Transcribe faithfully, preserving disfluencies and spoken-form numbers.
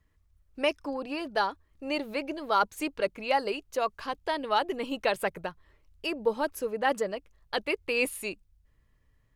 ਮੈਂ ਕੋਰੀਅਰ ਦਾ ਨਿਰਵਿਘਨ ਵਾਪਸੀ ਪ੍ਰਕਿਰਿਆ ਲਈ ਚੋਖਾ ਧੰਨਵਾਦ ਨਹੀਂ ਕਰ ਸਕਦਾ। ਇਹ ਬਹੁਤ ਸੁਵਿਧਾਜਨਕ ਅਤੇ ਤੇਜ਼ ਸੀ।